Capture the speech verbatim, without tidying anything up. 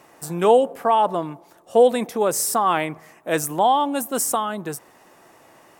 There's no problem holding to a sign as long as the sign does